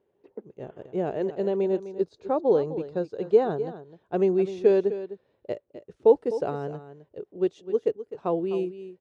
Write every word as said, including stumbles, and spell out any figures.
Yeah, yeah, and and I mean it's it's troubling because again, I mean we should uh, uh, focus on uh, which look at how we